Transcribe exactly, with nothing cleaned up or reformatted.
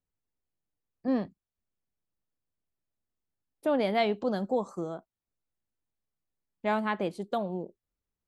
嗯，重点在于不能过河，然后它得是动物。